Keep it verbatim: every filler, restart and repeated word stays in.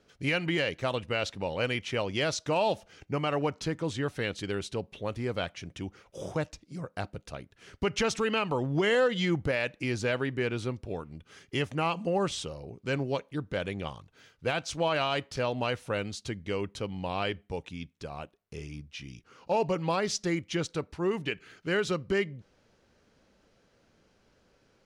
The N B A, college basketball, N H L, yes, golf. No matter what tickles your fancy, there is still plenty of action to whet your appetite. But just remember, where you bet is every bit as important, if not more so, than what you're betting on. That's why I tell my friends to go to my bookie dot a g. Oh, but my state just approved it. There's a big